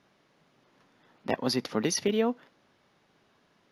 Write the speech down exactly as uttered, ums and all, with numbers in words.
That was it for this video.